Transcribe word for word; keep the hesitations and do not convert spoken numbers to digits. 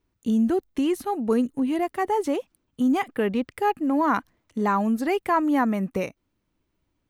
ᱤᱧ ᱫᱚ ᱛᱤᱥᱦᱚᱸ ᱵᱟᱹᱧ ᱩᱭᱦᱟᱹᱨ ᱟᱠᱟᱫᱟ ᱡᱮ ᱤᱧᱟᱹᱜ ᱠᱨᱮᱰᱤᱴ ᱠᱟᱨᱰ ᱱᱚᱶᱟ ᱞᱟᱣᱩᱧᱡᱽ ᱨᱮᱭ ᱠᱟᱹᱢᱤᱭᱟ ᱢᱮᱱᱛᱮ !